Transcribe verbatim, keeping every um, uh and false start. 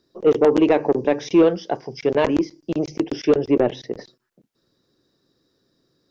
es va obligar a comprar accions a funcionaris i institucions diverses.